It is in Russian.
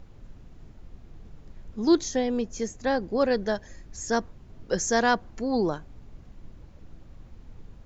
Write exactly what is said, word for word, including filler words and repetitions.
лучшая медсестра города сарапула